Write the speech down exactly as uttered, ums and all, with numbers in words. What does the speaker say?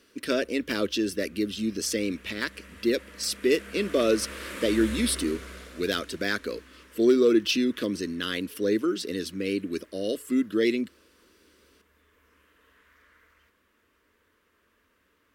cut in pouches that gives you the same pack, dip, spit, and buzz that you're used to without tobacco. Fully Loaded Chew comes in nine flavors and is made with all food grade ingredients.